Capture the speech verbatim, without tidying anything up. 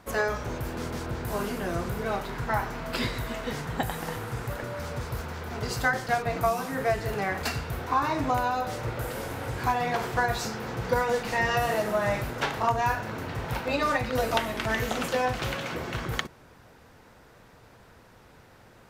So, well, you know, you don't have to cry. And just start dumping all of your veg in there. I love cutting a fresh garlic head and like all that. But you know when I do like all my curries and stuff?